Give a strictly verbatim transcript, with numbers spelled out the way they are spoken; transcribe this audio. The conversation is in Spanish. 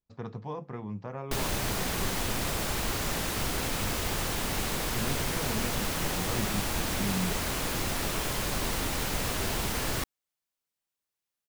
Pero te puedo preguntar algo antes de que en este momento, ahorita,